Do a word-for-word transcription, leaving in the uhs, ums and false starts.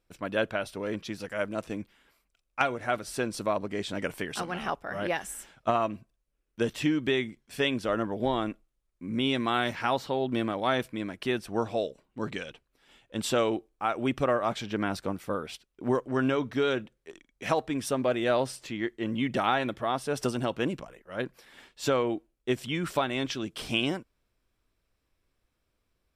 if my dad passed away and she's like, I have nothing, I would have a sense of obligation. I got to figure something out. I want to help her. Right? Yes. Um, the two big things are, number one, me and my household, me and my wife, me and my kids, we're whole. We're good. And so I, we put our oxygen mask on first. We're we're no good helping somebody else to your, and you die in the process doesn't help anybody, right? So if you financially can't,